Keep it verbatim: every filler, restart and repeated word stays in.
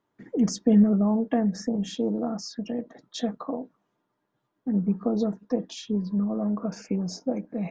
It's been a long time since she last read Chekhov, and because of that she no longer feels like the